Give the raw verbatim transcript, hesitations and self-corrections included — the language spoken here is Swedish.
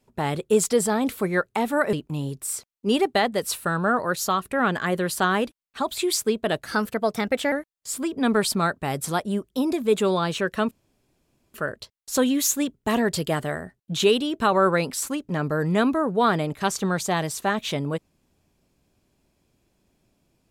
bed is designed for your ever-sleep needs. Need a bed that's firmer or softer on either side? Helps you sleep at a comfortable temperature? Sleep Number smart beds let you individualize your comfort, so you sleep better together. J D Power ranks Sleep Number number one in customer satisfaction with